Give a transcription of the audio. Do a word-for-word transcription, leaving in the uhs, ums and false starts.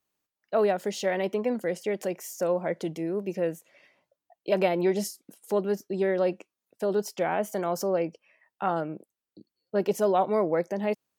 Oh yeah, for sure. And I think in first year it's like so hard to do because again, you're just filled with you're like filled with stress, and also like um like it's a lot more work than high school.